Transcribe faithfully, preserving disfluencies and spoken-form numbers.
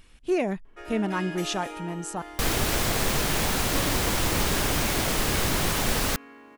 Here came an angry shout from inside.